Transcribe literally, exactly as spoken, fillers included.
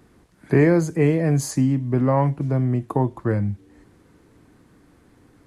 Layers A and C belong to the Mikoquien.